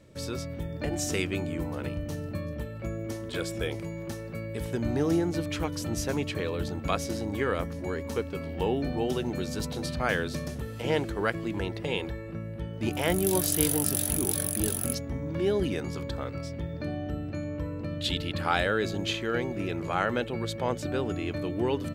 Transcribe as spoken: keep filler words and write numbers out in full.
and saving you money. Just think, if the millions of trucks and semi-trailers and buses in Europe were equipped with low rolling resistance tires and correctly maintained, the annual savings of fuel could be at least millions of tons. G T Tire is ensuring the environmental responsibility of the world of